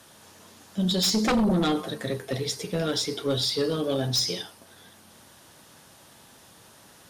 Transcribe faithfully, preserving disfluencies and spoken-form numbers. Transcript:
Doncs es cita com una altra característica de la situació del valencià.